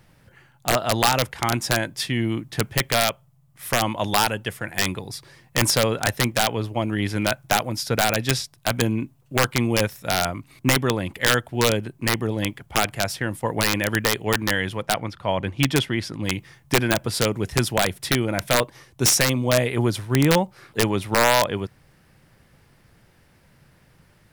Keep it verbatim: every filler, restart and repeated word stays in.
a, a lot of content to to pick up from a lot of different angles. And so I think that was one reason that that one stood out. I just, I've been working with um, NeighborLink, Eric Wood, NeighborLink podcast here in Fort Wayne. Everyday Ordinary is what that one's called. And he just recently did an episode with his wife too. And I felt the same way. It was real. It was raw. It was